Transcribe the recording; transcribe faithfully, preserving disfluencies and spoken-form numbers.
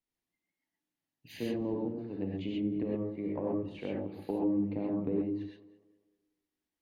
The film opens with a Jimmy Dorsey Orchestra performing count bass.